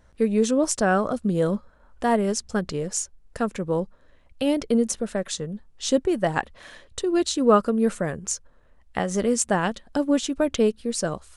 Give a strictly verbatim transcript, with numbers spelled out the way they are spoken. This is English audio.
Your usual style of meal, that is plenteous, comfortable, and in its perfection, should be that to which you welcome your friends, as it is that of which you partake yourself.